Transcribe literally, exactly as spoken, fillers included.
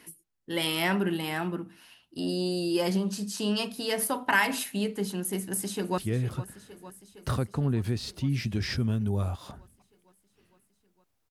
Lembro, lembro. E a gente tinha que assoprar as fitas. Não sei se você chegou a... Pierre, traquant les vestiges de chemins noirs.